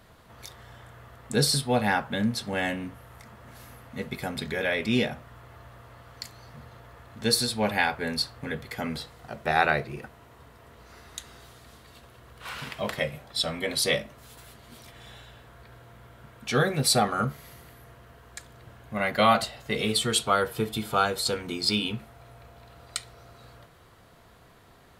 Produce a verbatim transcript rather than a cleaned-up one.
This is what happens when it becomes a good idea. This is what happens when it becomes a bad idea. Okay, so I'm going to say it. During the summer, when I got the Acer Aspire fifty-five seventy Z,